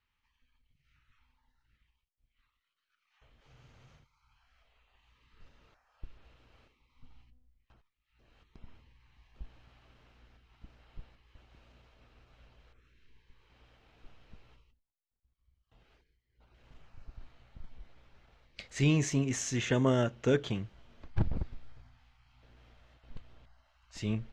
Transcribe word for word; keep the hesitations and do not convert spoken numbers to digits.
Sim, sim, isso se chama tucking. Sim.